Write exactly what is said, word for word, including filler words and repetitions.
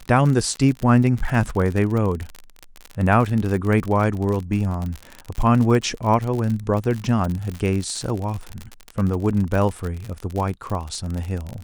Down the steep winding pathway they rode, and out into the great wide world beyond, upon which Otto and Brother John had gazed so often from the wooden belfry of the White Cross on the hill.